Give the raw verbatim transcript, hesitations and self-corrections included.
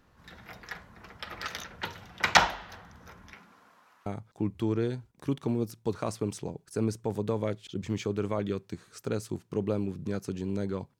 Kultury, krótko mówiąc, pod hasłem slow. Chcemy spowodować, żebyśmy się oderwali od tych stresów, problemów dnia codziennego